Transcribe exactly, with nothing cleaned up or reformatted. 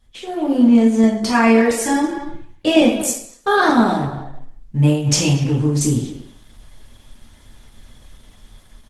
Chewing isn't tiresome, it's fun, maintained Woozy.